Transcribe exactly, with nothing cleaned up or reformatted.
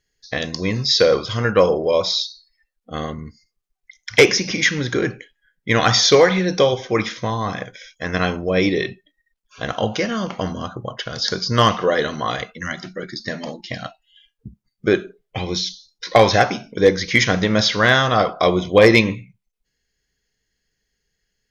and wins. So it was a one hundred dollar loss. Um, execution was good. You know, I saw it hit a dollar forty-five, and then I waited. And I'll get up on MarketWatch, guys, so it's not great on my Interactive Brokers demo account. But I was I was happy with the execution. I didn't mess around. I, I was waiting